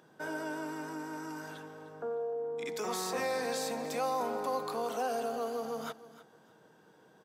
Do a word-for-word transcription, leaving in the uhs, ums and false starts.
Y todo se sintió un poco raro.